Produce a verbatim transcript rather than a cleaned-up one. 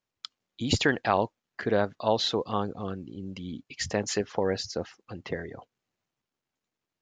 Eastern elk could have also hung on in the extensive forests of Ontario.